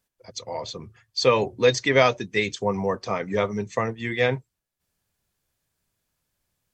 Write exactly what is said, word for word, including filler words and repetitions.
That's awesome. So let's give out the dates one more time. You have them in front of you again?